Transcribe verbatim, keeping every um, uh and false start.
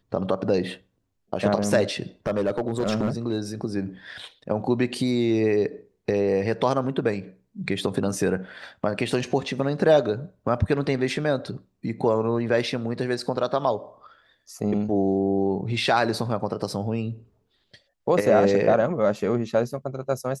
Tá no top dez. Acho que é top Caramba. sete. Tá melhor que alguns outros clubes Aham. ingleses, inclusive. É um clube que é, retorna muito bem em questão financeira. Mas na questão esportiva não entrega. Não é porque não tem investimento. E quando investe muito, às vezes contrata mal. Sim. Tipo, o Richarlison foi uma contratação ruim. Pô, você acha? Caramba, eu achei o Richarlison uma contratação